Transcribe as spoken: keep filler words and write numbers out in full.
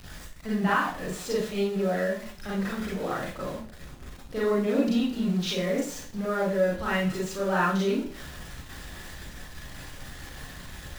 And that stiff, angular, uncomfortable article. There were no deep eaton chairs, nor other appliances for lounging.